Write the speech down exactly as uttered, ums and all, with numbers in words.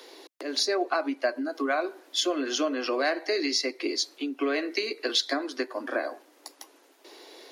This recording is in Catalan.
El seu hàbitat natural són les zones obertes i seques, incloent-hi els camps de conreu.